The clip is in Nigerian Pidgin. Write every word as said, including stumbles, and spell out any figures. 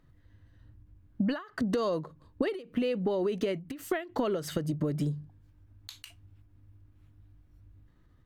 black dog wey dey play ball wey get different colours for di body